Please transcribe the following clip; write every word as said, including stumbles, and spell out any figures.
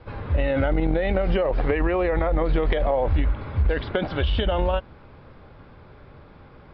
And I mean, they ain't no joke. They really are not no joke at all. If you, they're expensive as shit online.